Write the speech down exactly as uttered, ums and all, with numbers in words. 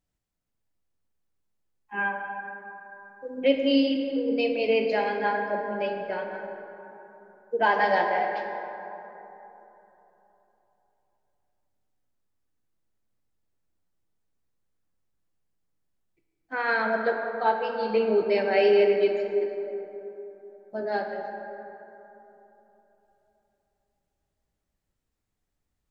हाँ। उम्र थी तूने मेरे जाना कभी नहीं जाना। पुराना गाना है। हाँ मतलब काफी हीलिंग होते हैं भाई अरिजीत सिंह के तो। मजा आता है।